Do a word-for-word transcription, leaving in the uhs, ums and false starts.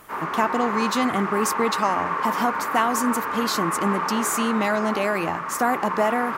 Capital Region and Bracebridge Hall have helped thousands of patients in the D C, Maryland area start a better,